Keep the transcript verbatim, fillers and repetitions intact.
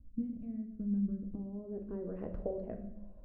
Then Eric remembered all that Ira had told him.